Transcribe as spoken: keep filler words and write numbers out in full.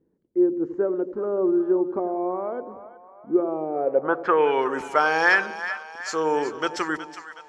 If the seven of clubs is your card, you are the mental refined. So mental re